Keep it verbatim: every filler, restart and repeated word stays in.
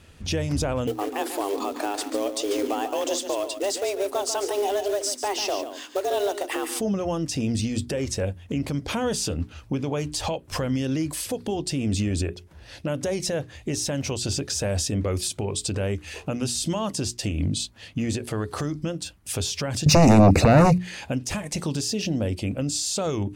James Allen. F one podcast brought to you by Autosport. This week we've got something a little bit special. We're going to look at how Formula One teams use data in comparison with the way top Premier League football teams use it. Now, data is central to success in both sports today, and the smartest teams use it for recruitment, for strategy and play, and tactical decision-making, and so